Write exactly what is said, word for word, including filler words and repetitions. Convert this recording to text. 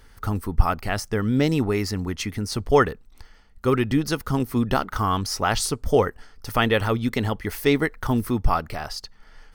Kung Fu Podcast, there are many ways in which you can support it. Go to dudesofkungfu.com slash support to find out how you can help your favorite Kung Fu podcast.